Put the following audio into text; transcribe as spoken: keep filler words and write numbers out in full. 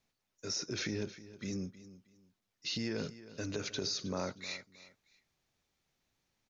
as if he had been here and left his mark